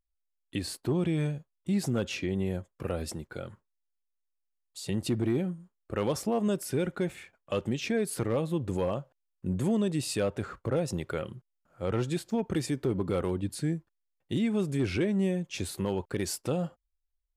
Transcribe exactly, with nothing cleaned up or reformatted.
История и значение праздника. В сентябре православная церковь отмечает сразу два двунадесятых праздника – Рождество Пресвятой Богородицы и Воздвижение Честного Креста.